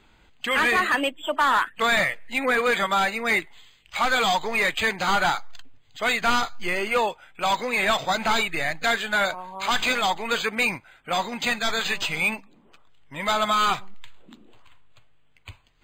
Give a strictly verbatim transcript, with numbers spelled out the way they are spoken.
就是、啊、他还没修报啊？对，因为为什么？因为她的老公也欠她的，所以她也有老公也要还她一点，但是呢，哦、她欠老公的是命，老公欠她的是情，明白了吗？